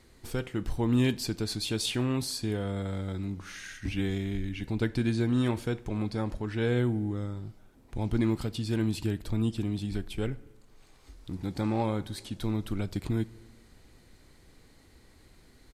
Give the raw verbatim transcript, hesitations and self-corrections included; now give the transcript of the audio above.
En fait, le premier de cette association, c'est euh, donc j'ai j'ai contacté des amis en fait pour monter un projet où euh, pour un peu démocratiser la musique électronique et les musiques actuelles. Donc notamment euh, tout ce qui tourne autour de la techno